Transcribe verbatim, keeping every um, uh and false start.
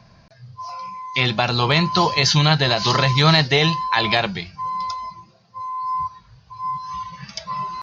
El Barlovento es una de las dos regiones del Algarve.